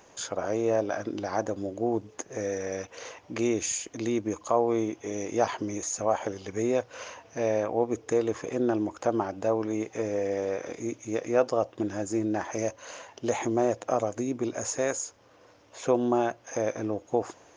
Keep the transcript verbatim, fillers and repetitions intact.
شرعية لأن لعدم وجود آه، جيش ليبي قوي آه، يحمي السواحل الليبية، آه، وبالتالي فإن المجتمع الدولي آه، ي- يضغط من هذه الناحية لحماية أراضيه بالأساس، ثم آه، الوقوف